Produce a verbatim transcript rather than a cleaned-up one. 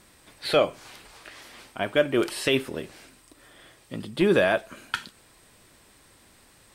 So, I've got to do it safely. And to do that,